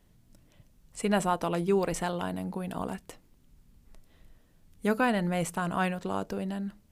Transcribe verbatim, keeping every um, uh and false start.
Sinä saat olla juuri sellainen kuin olet. Jokainen meistä on ainutlaatuinen,